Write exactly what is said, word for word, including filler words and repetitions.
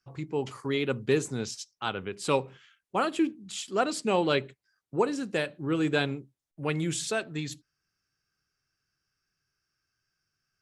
people create a business out of it. So why don't you let us know, like, what is it that really then, when you set these